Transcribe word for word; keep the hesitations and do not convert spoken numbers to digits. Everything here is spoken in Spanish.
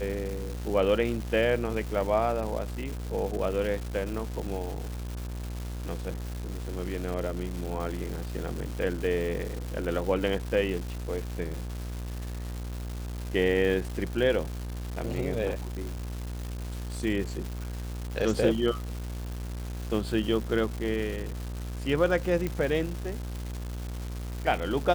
eh, jugadores internos de clavadas o así, o jugadores externos como, no sé, no se me viene ahora mismo alguien así en la mente, el de, el de los Golden State, el chico este, que es triplero, también es de... Sí, sí. Entonces este... yo, entonces yo creo que, si es verdad que es diferente, claro, Luka